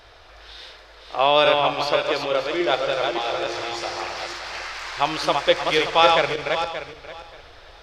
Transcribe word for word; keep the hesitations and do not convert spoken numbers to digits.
और हम सब के मुरब्बी डॉक्टर हम सब पे कृपा कर